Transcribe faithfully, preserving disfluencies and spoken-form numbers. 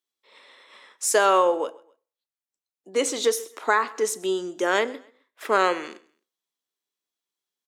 So this is just practice being done from